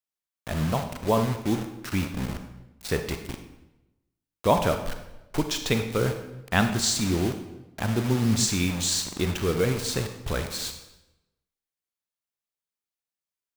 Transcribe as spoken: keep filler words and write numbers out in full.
"And not one good treating," said Dicky. Got up, put Tinkler and the seal and the moon seeds into a very safe place.